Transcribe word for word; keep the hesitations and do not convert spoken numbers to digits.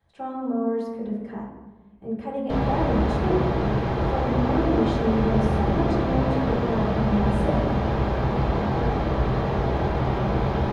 Strong mowers could have cut, and cutting it better too, for the mowing machine was so much more to the ground than the sieve.